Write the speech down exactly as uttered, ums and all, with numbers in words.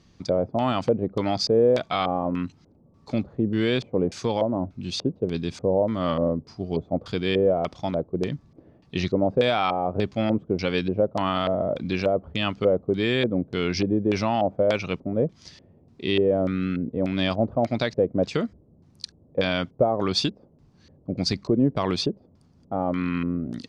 intéressant. Et en fait, j'ai commencé à euh, contribuer sur les forums du site. Il y avait des forums euh, pour s'entraider, à apprendre à coder. Et j'ai commencé à répondre, parce que j'avais déjà, quand même, déjà appris un peu à coder. Donc, euh, j'aidais des gens, en fait, je répondais. Et, euh, et on est rentré en contact avec Mathieu euh, par le site. Donc, on s'est connus par le site. Euh,